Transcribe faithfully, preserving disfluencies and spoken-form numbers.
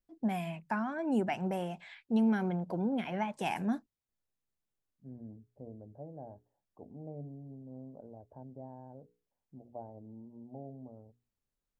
mà có nhiều bạn bè, nhưng mà mình cũng ngại va chạm á. Ừ, thì mình thấy là cũng nên, ờ, gọi là tham gia một vài môn mà